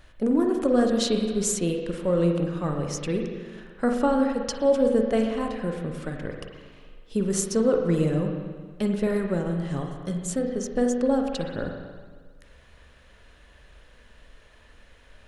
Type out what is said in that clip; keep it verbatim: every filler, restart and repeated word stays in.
In one of the letters she had received before leaving Harley Street, her father had told her that they had heard from Frederick. He was still at Rio and very well in health, and sent his best love to her.